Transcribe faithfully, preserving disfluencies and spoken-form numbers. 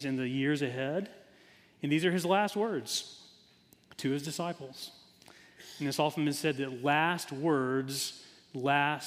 in the years ahead. And these are his last words to his disciples. And it's often been said that last words last